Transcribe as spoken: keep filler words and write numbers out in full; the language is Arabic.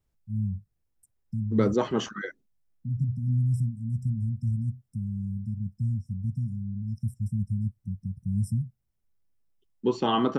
مم. طب بقت زحمة شوية. ممكن تقول لي مثلا أماكن أنت هناك آه، جربتها وحبيتها أو مواقف حصلت هناك كانت كويسة؟ بص أنا عامة